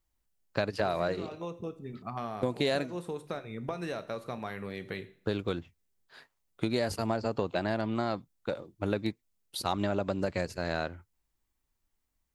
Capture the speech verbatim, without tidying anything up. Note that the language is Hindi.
कर्जा उसके भाई। दिमाग में वो सोच नहीं, हाँ क्योंकि उसके यार, बाद वो सोचता नहीं है, बंद जाता है उसका माइंड वहीं पे ही। बिल्कुल। क्योंकि ऐसा हमारे साथ होता है ना यार, हम ना क- मतलब कि सामने वाला बंदा कैसा है यार,